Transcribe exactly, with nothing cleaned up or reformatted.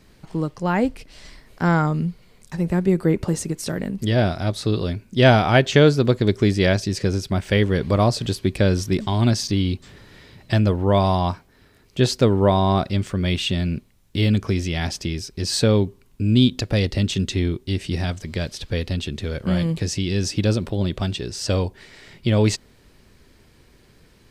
look like? Um, I think that'd be a great place to get started. Yeah, absolutely. Yeah, I chose the book of Ecclesiastes because it's my favorite, but also just because the honesty and the raw, just the raw information in Ecclesiastes is so neat to pay attention to if you have the guts to pay attention to it, right? Because mm. he is, he doesn't pull any punches. So, you know, we